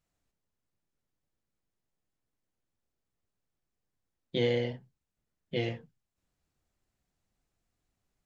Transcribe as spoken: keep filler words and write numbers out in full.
예, 예.